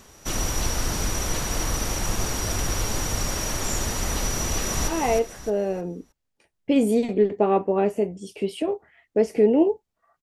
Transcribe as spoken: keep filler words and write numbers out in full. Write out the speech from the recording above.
À être euh, paisible par rapport à cette discussion, parce que nous,